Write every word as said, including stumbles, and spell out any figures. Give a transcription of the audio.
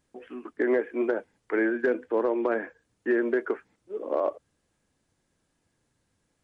Kavuotsuzluk Kengesinde Prezident Soronbay Jeenbekov